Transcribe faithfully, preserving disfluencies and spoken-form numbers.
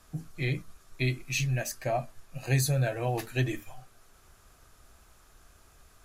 Et, et Gymnasqa résonne alors au gré des vents.